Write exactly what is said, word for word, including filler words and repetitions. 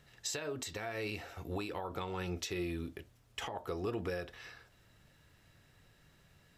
So today we are going to talk a little bit